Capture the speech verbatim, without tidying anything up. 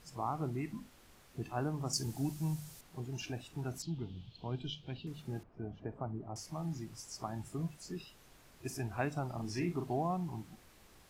das wahre Leben mit allem, was im Guten und im Schlechten dazugehört. Heute spreche ich mit äh, Stefanie Assmann. Sie ist zweiundfünfzig, ist in Haltern am See geboren und